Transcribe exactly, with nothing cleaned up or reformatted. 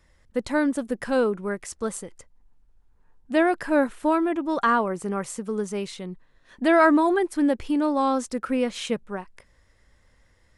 The terms of the code were explicit. There occur formidable hours in our civilization. There are moments when the penal laws decree a shipwreck.